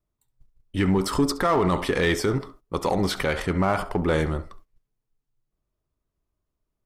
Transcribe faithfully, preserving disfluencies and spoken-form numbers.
Je moet goed kauwen op je eten, want anders krijg je maagproblemen.